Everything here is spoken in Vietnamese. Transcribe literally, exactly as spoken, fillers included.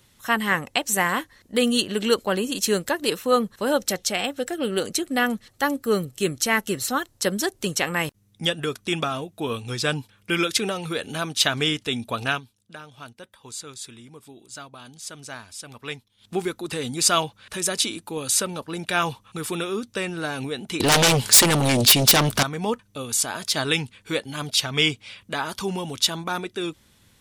khan hàng ép giá, đề nghị lực lượng quản lý thị trường các địa phương phối hợp chặt chẽ với các lực lượng chức năng, tăng cường kiểm tra kiểm soát, chấm dứt tình trạng này. Nhận được tin báo của người dân, lực lượng chức năng huyện Nam Trà My, tỉnh Quảng Nam đang hoàn tất hồ sơ xử lý một vụ giao bán sâm giả sâm ngọc linh. Vụ việc cụ thể như sau: thấy giá trị của sâm ngọc linh cao, người phụ nữ tên là Nguyễn Thị Lan Anh, sinh năm một nghìn chín trăm tám mươi mốt, ở xã Trà Linh, huyện Nam Trà My đã thu mua một trăm ba mươi tư